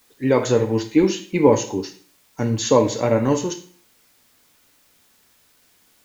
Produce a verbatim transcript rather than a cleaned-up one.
Llocs arbustius i boscos, en sòls arenosos.